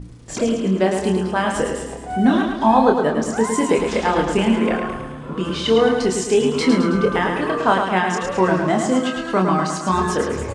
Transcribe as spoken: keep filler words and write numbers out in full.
State investing classes, not all of them specific to Alexandria. Be sure to stay tuned after the podcast for a message from our sponsors.